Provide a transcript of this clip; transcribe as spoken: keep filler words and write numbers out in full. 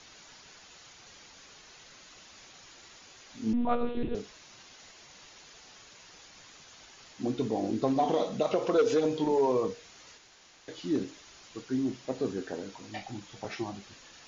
Maravilha. Muito bom. Então dá pra, dá pra, por exemplo... Aqui, eu tenho... Pra tu ver, cara, como eu tô apaixonado aqui.